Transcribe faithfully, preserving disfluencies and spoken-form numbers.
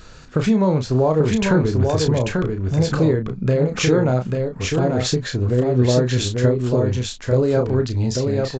For a few moments the water was turbid with the smoke, and it cleared. There, sure enough, there were five or six of the very largest trout floating belly upwards against the ice.